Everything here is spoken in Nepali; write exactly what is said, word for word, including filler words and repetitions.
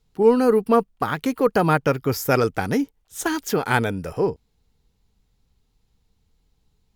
पूर्ण रूपमा पाकेको टमाटरको सरलता नै साँचो आनन्द हो।